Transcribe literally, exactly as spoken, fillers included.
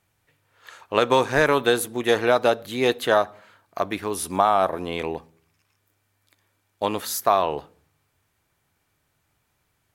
Lebo Herodes bude hľadať dieťa, aby ho zmárnil. On vstal